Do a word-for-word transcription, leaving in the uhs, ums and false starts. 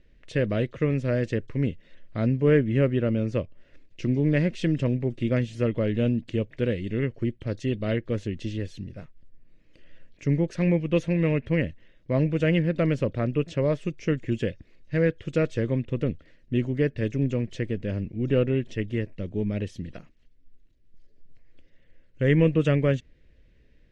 업체 마이크론사의 제품이 안보의 위협이라면서 중국 내 핵심 정부 기관시설 관련 기업들의 이를 구입하지 말 것을 지시했습니다. 중국 상무부도 성명을 통해 왕 부장이 회담에서 반도체와 수출 규제, 해외 투자 재검토 등 미국의 대중정책에 대한 우려를 제기했다고 말했습니다. 레이몬드 장관